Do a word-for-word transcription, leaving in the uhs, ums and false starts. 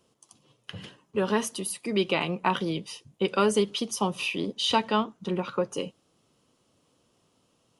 Le reste du Scooby-Gang arrive et Oz et Pete s'enfuient chacun de leur côté.